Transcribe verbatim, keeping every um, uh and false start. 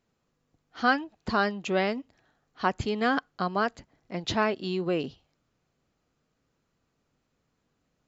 Han Tan Juan, Hartinah Ahmad and Chai Yee Wei